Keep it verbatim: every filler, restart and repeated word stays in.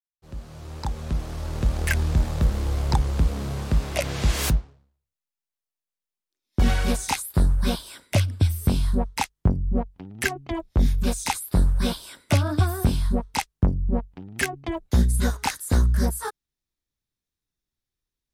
It's just the way you make me feel. It's just the way you make me feel. So good, so good, so